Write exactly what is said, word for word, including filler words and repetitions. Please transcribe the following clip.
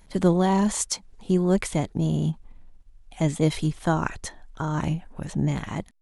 To the last, he looks at me as if he thought I was mad.